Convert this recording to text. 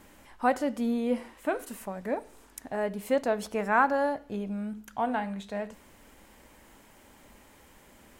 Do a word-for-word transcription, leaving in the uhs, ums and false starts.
Heute die fünfte Folge. Äh, die vierte habe ich gerade eben online gestellt.